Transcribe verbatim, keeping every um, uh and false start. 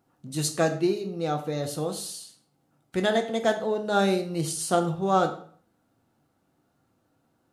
Diyos ka di ni Efesos, pinaneknekan unay ni San Juan